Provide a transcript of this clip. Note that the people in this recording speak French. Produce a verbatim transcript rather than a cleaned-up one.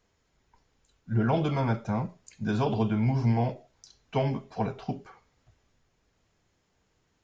Le lendemain matin, des ordres de mouvement tombent pour la troupe.